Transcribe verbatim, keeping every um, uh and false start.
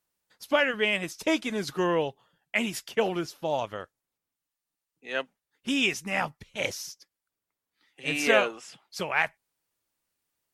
Spider-Man has taken his girl and he's killed his father. Yep. He is now pissed. He so, is. So at